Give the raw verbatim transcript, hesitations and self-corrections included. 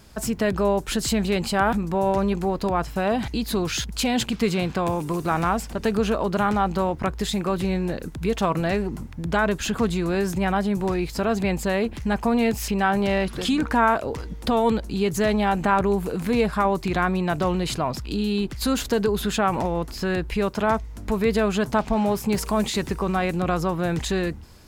tego przedsięwzięcia, bo nie było to łatwe. I cóż, ciężki tydzień to był dla nas, dlatego że od rana do praktycznie godzin wieczornych dary przychodziły, z dnia na dzień było ich coraz więcej. Na koniec finalnie kilka ton jedzenia, darów wyjechało tirami na Dolny Śląsk. I cóż wtedy usłyszałam od Piotra? Powiedział, że ta pomoc nie skończy się tylko na jednorazowym czy